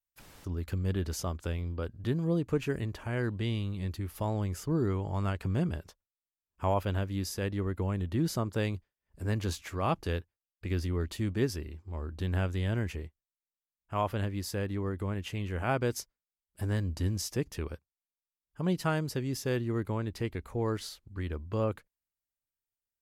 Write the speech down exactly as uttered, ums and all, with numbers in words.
fully committed to something, but didn't really put your entire being into following through on that commitment? How often have you said you were going to do something and then just dropped it because you were too busy or didn't have the energy? How often have you said you were going to change your habits and then didn't stick to it? How many times have you said you were going to take a course, read a book,